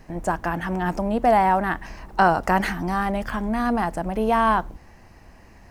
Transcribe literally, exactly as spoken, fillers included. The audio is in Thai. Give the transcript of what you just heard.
จากการทำงานตรงนี้ไปแล้วน่ะการหางานในครั้งหน้ามันอาจจะไม่ได้ยาก